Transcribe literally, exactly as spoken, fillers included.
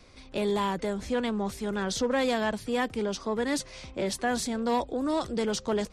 en la atención emocional. Subraya García que los jóvenes están siendo uno de los colectivos